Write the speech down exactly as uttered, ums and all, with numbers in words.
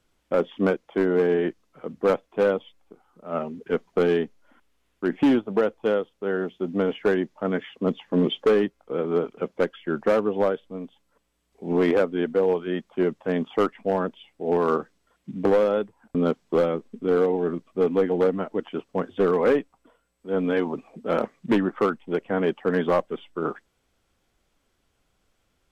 uh, submit to a, a breath test. Um, if they refuse the breath test, there's administrative punishments from the state uh, that affects your driver's license. We have the ability to obtain search warrants for blood, and if uh, they're over the legal limit, which is zero point zero eight, then they would uh, be referred to the county attorney's office for